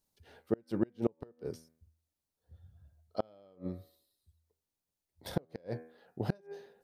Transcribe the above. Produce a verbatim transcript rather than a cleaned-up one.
for its original purpose. Um, okay, what?